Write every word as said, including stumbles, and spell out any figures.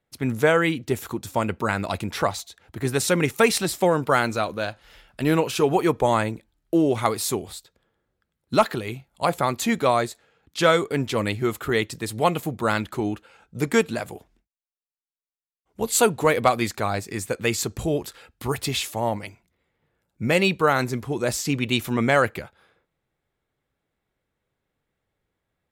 It's been very difficult to find a brand that I can trust because there's so many faceless foreign brands out there and you're not sure what you're buying or how it's sourced. Luckily, I found two guys, Joe and Johnny, who have created this wonderful brand called The Good Level. What's so great about these guys is that they support British farming. Many brands import their C B D from America.